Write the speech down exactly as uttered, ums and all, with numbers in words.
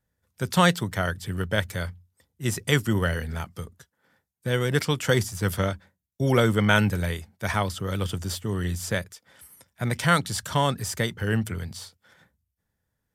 The title character, Rebecca, is everywhere in that book. There are little traces of her all over Mandalay, the house where a lot of the story is set, and the characters can't escape her influence.